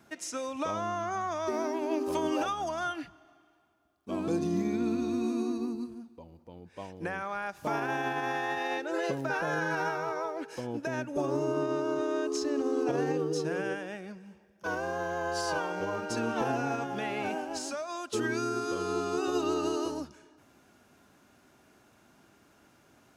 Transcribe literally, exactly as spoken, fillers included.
It's so long for no one but you. Now I finally found that once in a lifetime someone to love me so true.